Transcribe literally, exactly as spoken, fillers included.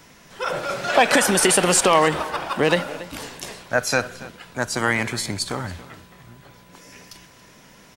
Very Christmassy sort of a story, really. That's a, that's a very interesting story.